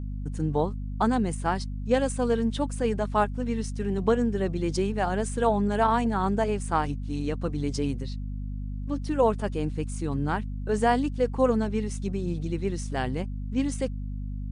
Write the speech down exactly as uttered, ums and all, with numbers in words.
yanıtın bol, ana mesaj, yarasaların çok sayıda farklı virüs türünü barındırabileceği ve ara sıra onlara aynı anda ev sahipliği yapabileceğidir. Bu tür ortak enfeksiyonlar, özellikle koronavirüs gibi ilgili virüslerle, virüse